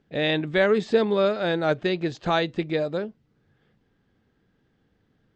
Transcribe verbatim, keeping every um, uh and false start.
And very similar, and I think it's tied together.